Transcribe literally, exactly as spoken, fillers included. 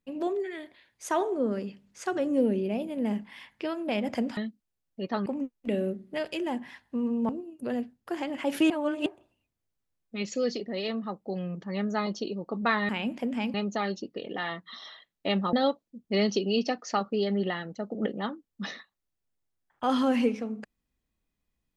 Khoảng bốn sáu người, sáu bảy người gì đấy, nên là cái vấn đề đó thỉnh thoảng À, thì thân cũng được. Nó ý là ừm, món gọi là có thể là thay phiên nhau luôn. ngày xưa chị thấy em học cùng thằng em trai chị hồi cấp ba, Thoảng, thỉnh thoảng. em trai chị kể là em học lớp, thế nên chị nghĩ chắc sau khi em đi làm chắc cũng đỉnh lắm. Ôi không